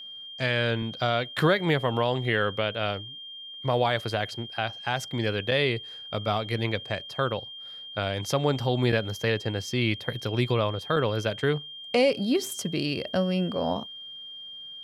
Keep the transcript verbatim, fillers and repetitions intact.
And uh, correct me if I'm wrong here, but uh, my wife was asking, asking me the other day about getting a pet turtle. Uh, and someone told me that in the state of Tennessee, it's illegal to own a turtle. Is that true? It used to be illegal.